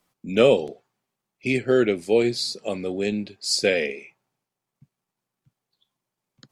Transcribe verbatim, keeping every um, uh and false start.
No, he heard a voice on the wind say.